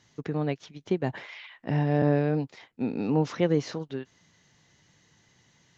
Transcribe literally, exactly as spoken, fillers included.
développer mon activité, bah, heu, m m'offrir des sources de